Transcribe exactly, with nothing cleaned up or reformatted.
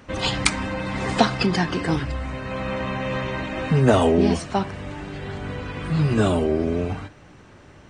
Fuck Kentucky gone. No. Yes, fuck. No.